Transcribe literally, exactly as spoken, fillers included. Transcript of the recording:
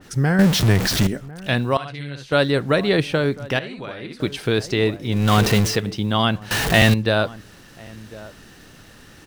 Marriage next year. And right here in Australia, radio show Gay Waves, which first aired in nineteen seventy-nine, and uh,